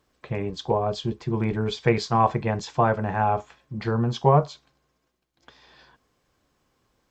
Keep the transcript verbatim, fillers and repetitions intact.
Canadian squads with two leaders facing off against five and a half German squads.